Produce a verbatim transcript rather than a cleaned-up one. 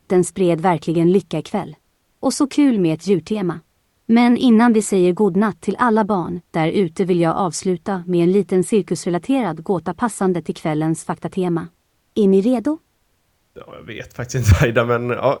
Den spred verkligen lycka ikväll. Och så kul med ett djurtema. Men innan vi säger godnatt till alla barn där ute vill jag avsluta med en liten cirkusrelaterad gåta passande till kvällens faktatema. Är ni redo? Ja, jag vet faktiskt inte, Aida, men ja.